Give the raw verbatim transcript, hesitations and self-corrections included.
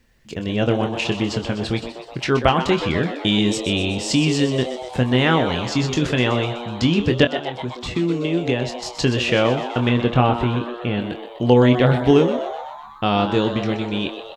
And the other one should be sometime this week. What you're about to hear is a season finale, season two finale, deep dive with two new guests to the show, Amanda Toffee and Lori Darkblue. Uh, they'll be joining me